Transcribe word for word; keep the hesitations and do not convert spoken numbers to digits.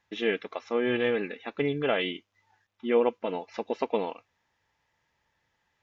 じゅうとかそういうレベルでひゃくにんぐらいヨーロッパのそこそこの